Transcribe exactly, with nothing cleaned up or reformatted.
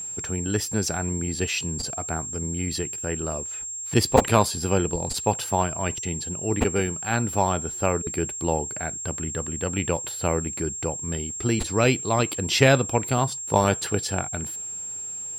between listeners and musicians about the music they love. This podcast is available on Spotify, iTunes and Audioboom, and via the Thoroughly Good blog at w w w dot thoroughly good dot me. Please rate, like and share the podcast via Twitter and